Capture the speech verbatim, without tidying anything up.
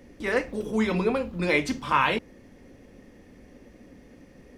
เฮ้ยกูคุยกับมึงมันเหนื่อยชิบหาย